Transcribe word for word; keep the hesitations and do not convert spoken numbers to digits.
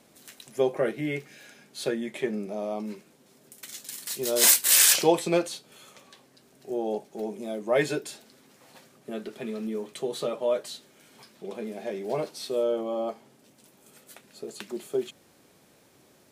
Velcro here, so you can um, you know, shorten it or or you know, raise it, you know, depending on your torso height or you know, how you want it. So uh, so that's a good feature.